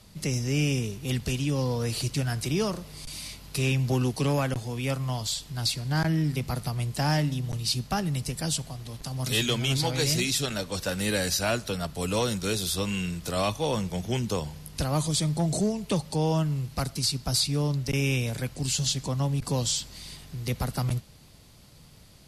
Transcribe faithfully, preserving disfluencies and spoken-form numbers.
del periodo de gestión anterior, que involucró a los gobiernos nacional, departamental y municipal, en este caso cuando estamos... Es lo mismo que se hizo en la Costanera de Salto, en Apolón, entonces son trabajos en conjunto. Trabajos en conjuntos con participación de recursos económicos departamentales.